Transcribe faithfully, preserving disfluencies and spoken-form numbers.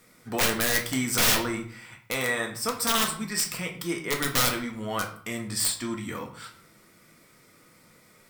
boy, man, Keys Ali. And sometimes we just can't get everybody we want in the studio.